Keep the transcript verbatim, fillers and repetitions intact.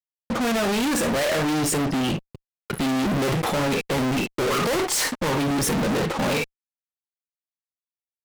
point are we using, right? Are we using the, the midpoint in the orbit, or are we using the midpoint